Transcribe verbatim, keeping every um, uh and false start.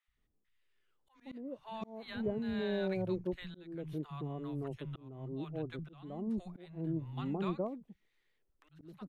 Og vi har igjen ringt opp til Kunsthallen og forkynner Nådeduppedagen på en mandag. Vi skal